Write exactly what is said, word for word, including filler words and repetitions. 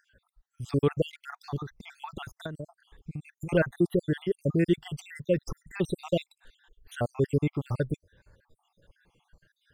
जोरदार पावसाळी होत असताना मध्यरात्रीच्या वेळी अमेरिकेच्या एका छोट्या शहरात सार्वजनिक वाहतूक